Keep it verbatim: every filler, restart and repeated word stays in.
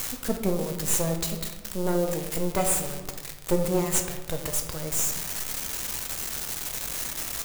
It could be more deserted, lonely and desolate than the aspect of this place.